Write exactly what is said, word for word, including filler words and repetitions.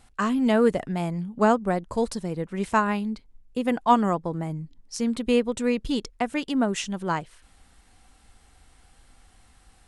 I know that men, well-bred, cultivated, refined, even honorable men, seem to be able to repeat every emotion of life.